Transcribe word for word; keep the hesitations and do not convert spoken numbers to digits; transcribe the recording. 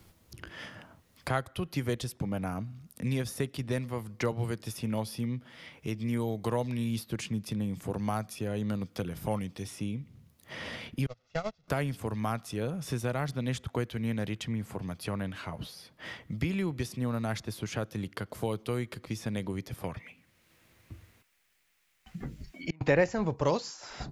Както ти вече спомена, ние всеки ден в джобовете си носим едни огромни източници на информация, именно телефоните си. И в цялата тази информация се заражда нещо, което ние наричаме информационен хаос. Би ли обяснил на нашите слушатели какво е той и какви са неговите форми? Интересен въпрос.